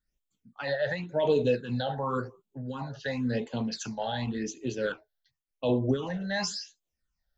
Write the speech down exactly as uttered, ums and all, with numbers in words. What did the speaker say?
I, I think probably the, the number one thing that comes to mind is is a a willingness